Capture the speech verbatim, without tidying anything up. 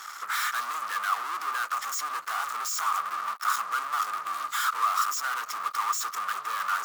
الليلة نعود إلى تفاصيل التأهل الصعب للمنتخب المغربي وخسارة متوسط الميدان